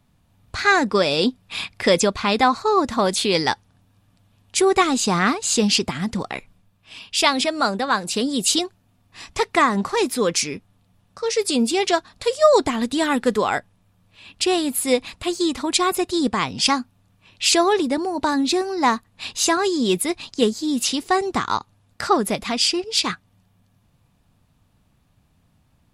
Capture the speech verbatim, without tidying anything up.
怕鬼可就排到后头去了。猪大侠先是打盹儿，上身猛地往前一倾，他赶快坐直，可是紧接着他又打了第二个盹儿。这一次他一头扎在地板上，手里的木棒扔了，小椅子也一齐翻倒，扣在他身上。